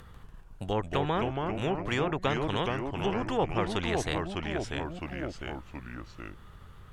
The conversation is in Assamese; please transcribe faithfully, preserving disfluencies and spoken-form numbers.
বৰ্তমান মোৰ প্ৰিয় দোকানখনত বহুতো অফাৰ চলি আছে।